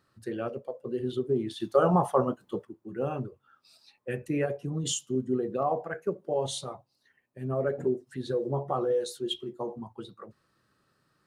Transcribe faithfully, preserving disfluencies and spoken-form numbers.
no telhado para poder resolver isso. Então, é uma forma que eu estou procurando, é ter aqui um estúdio legal para que eu possa, é, na hora que eu fizer alguma palestra, explicar alguma coisa para